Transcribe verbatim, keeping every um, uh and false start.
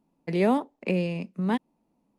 Salió eh, más